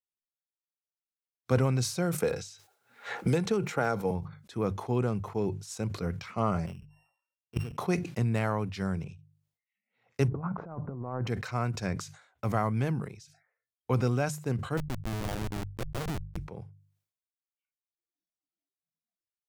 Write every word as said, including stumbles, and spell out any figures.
But on the surface, mental travel to a quote-unquote simpler time is a quick and narrow journey. It blocks out the larger context of our memories or the less than perfect people.